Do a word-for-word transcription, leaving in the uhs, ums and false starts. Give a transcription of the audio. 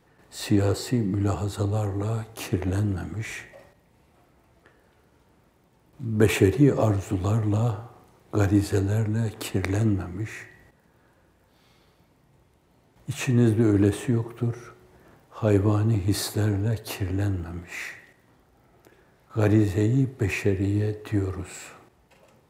siyasi mülahazalarla kirlenmemiş, beşeri arzularla, garizelerle kirlenmemiş, içinizde öylesi yoktur, hayvani hislerle kirlenmemiş, garize-i beşeriye diyoruz.